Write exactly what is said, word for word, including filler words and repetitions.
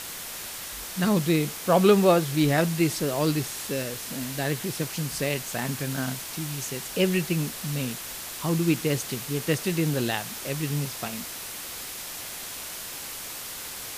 Now the problem was we have this uh, all this uh, direct reception sets, antennas, T V sets, everything made. How do we test it? We tested in the lab. Everything is fine.